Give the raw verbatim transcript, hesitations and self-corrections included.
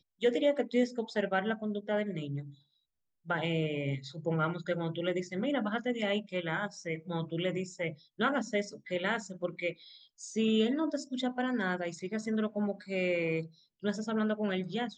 Yo diría que tú tienes que observar la conducta del niño. Va- eh, supongamos que cuando tú le dices, mira, bájate de ahí, que él hace. Cuando tú le dices, no hagas eso, que él hace. Porque si él no te escucha para nada y sigue haciéndolo como que tú no estás hablando con él, ya